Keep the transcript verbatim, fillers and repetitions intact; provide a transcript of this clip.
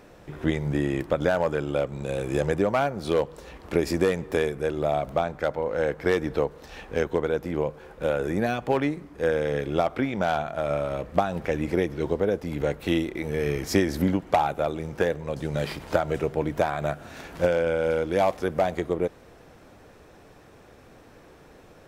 Quindi parliamo del, di Amedeo Manzo, presidente della Banca eh, Credito eh, Cooperativo eh, di Napoli, eh, la prima eh, banca di credito cooperativa che eh, si è sviluppata all'interno di una città metropolitana. Eh, le altre banche cooperative